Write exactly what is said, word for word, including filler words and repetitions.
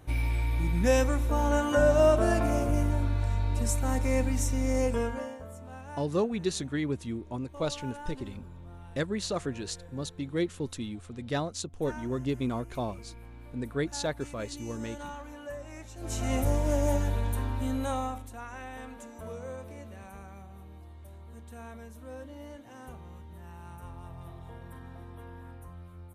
You'd never fall in love again, just like every cigarette smile. Although we disagree with you on the question of picketing, every suffragist must be grateful to you for the gallant support you are giving our cause and the great sacrifice you are making. Enough time to work it out. The time is running out.